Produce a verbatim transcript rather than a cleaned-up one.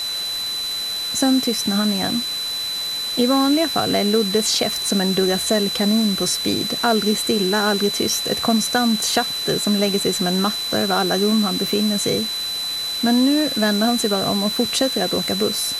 Sen tystnar han igen. I vanliga fall är Luddes käft som en Duracell-kanin på speed. Aldrig stilla, aldrig tyst. Ett konstant chatter som lägger sig som en matta över alla rum han befinner sig i. Men nu vänder han sig bara om och fortsätter att åka buss.